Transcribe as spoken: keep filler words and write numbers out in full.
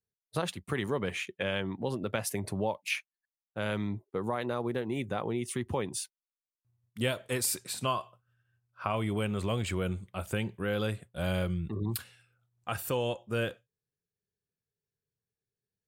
was actually pretty rubbish. Um, wasn't the best thing to watch. Um, but right now we don't need that. We need three points. Yeah, it's it's not how you win as long as you win, I think, really. Um, mm-hmm. I thought that